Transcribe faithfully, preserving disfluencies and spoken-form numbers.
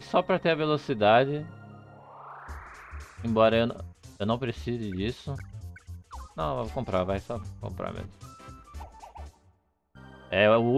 Só para ter a velocidade. Embora eu não, eu não precise disso. Não, vou comprar, vai só comprar mesmo. É o